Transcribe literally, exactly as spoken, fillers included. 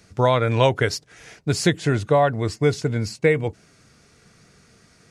Broad and Locust. The Sixers guard was listed in stable